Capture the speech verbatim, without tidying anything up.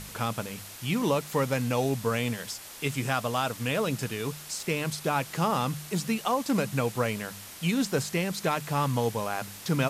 company, you look for the no-brainers. If you have a lot of mailing to do, Stamps dot com is the ultimate no-brainer. Use the Stamps dot com mobile app to mail